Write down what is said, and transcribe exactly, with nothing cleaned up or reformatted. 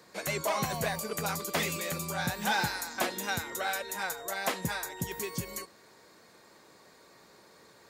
My A-ball in the back to the block with the big man. I'm riding high, riding high, riding high, riding high. Can you picture me?